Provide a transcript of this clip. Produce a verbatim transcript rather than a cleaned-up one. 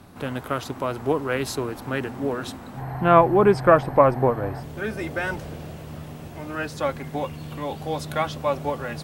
than the Crash to Pass boat race, so it's made it worse. Now, what is Crash to Pass boat race? There is the event on the racetrack called Crash to Pass boat race.